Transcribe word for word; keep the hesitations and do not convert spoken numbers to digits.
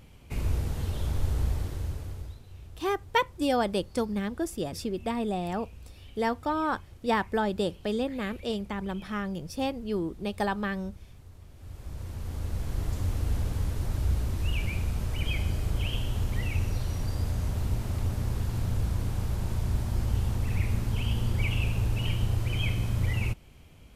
แค่แป๊บเดียวอ่ะเด็กจมน้ำก็เสียชีวิตได้แล้วแล้วก็อย่าปล่อยเด็กไปเล่นน้ำเองตามลำพังอย่างเช่นอยู่ในกระมัง